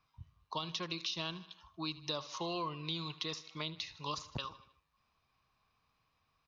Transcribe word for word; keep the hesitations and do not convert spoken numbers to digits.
Contradiction with the four New Testament Gospels.